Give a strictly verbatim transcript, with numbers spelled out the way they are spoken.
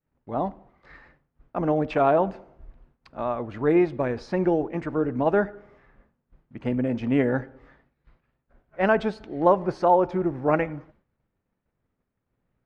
Well, I'm an only child. Uh, I was raised by a single introverted mother, became an engineer, and I just love the solitude of running